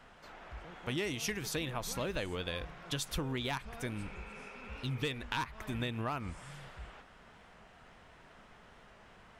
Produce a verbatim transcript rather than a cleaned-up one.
But yeah, you should have seen how slow they were there. Just to react and, and then act and then run.